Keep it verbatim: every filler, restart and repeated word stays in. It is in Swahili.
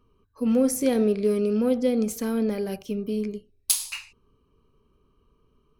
Humusi ya milioni moja ni sawa na laki mbili.